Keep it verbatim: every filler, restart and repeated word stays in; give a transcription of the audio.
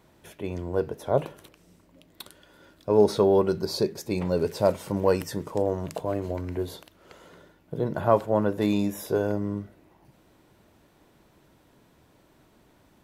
fifteen Libertad. I've also ordered the sixteen Libertad from Weight and Coin Wonders. I didn't have one of these um,